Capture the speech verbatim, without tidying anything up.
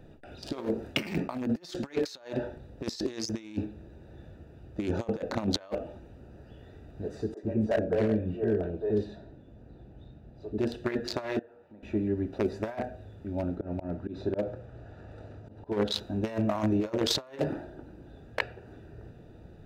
So on the disc brake side, this is the the hub that comes out. It sits against that bearing here like this. So disc brake side, make sure you replace that. You want to, going to want to grease it up, of course. And then on the other side,